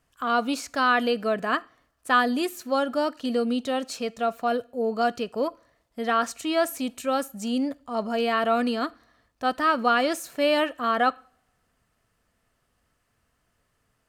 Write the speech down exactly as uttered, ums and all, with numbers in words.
आविष्कारले गर्दा चालिस वर्ग किलोमिटर क्षेत्रफल ओगटेको राष्ट्रिय सिट्रस जिन अभयारण्य तथा बायोस्फेयर आरक